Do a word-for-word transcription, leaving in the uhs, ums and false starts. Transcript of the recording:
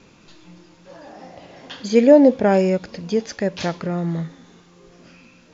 зеленый проект детская программа